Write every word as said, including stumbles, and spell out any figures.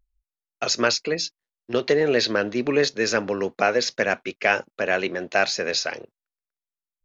Els mascles no tenen les mandíbules desenvolupades per a picar per a alimentar-se de sang.